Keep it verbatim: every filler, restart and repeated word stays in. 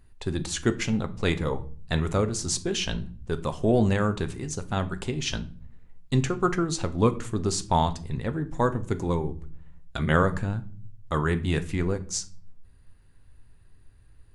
to the description of Plato, and without a suspicion that the whole narrative is a fabrication, interpreters have looked for the spot in every part of the globe, America, Arabia Felix,